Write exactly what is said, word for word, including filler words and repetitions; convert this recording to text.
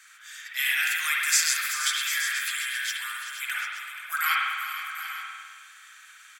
And I feel like this is the first year in a few years where we don't, we're not